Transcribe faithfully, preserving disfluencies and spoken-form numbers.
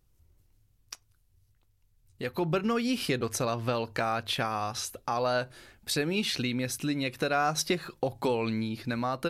Jako Brno jich je docela velká část, ale přemýšlím, jestli některá z těch okolních nemá ten